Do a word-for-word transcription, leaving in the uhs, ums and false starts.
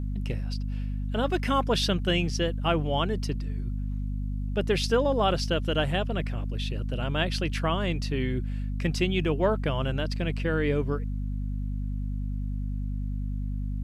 podcast. And I've accomplished some things that I wanted to do, but there's still a lot of stuff that I haven't accomplished yet that I'm actually trying to continue to work on, and that's going to carry over